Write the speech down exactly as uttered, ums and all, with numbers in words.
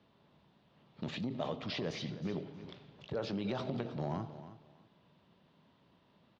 On finit par retoucher la cible. Mais bon, là je m'égare complètement. Hein.